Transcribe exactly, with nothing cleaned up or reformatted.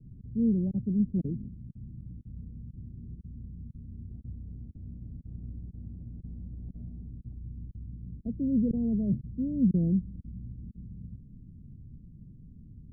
screw the rocket in place. After we get all of our screws in,